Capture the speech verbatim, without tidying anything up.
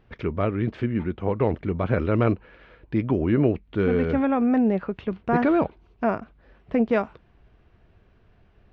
klubbar. Det är inte förbjudet att ha damklubbar heller, men det går ju mot... Men vi kan väl ha människoklubbar? Det kan vi ha. Ja, tänker jag.